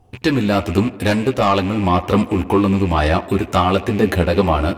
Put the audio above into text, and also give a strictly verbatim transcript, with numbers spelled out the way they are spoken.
ഒറ്റമില്ലാത്തതും രണ്ട് താളങ്ങൾ മാത്രം ഉൾക്കൊള്ളുന്നതുമായ ഒരു താളത്തിന്റെ ഘടകമാണ്